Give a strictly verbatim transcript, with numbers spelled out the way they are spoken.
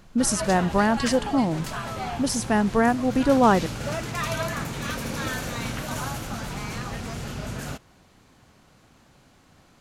Missus Van Brandt is at home. Missus Van Brandt will be delighted.